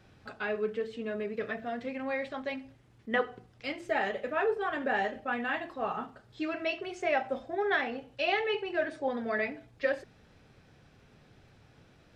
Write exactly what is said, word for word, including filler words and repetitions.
I would just, you know, maybe get my phone taken away or something. Nope. Instead, if I was not in bed by nine o'clock, he would make me stay up the whole night and make me go to school in the morning. Just